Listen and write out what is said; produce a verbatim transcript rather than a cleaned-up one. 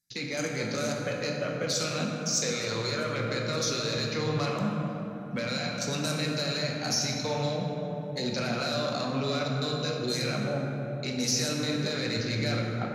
Sí, claro que todas estas personas se les hubiera respetado sus derechos humanos, ¿verdad? Fundamentales, así como el traslado a un lugar donde pudiéramos inicialmente verificar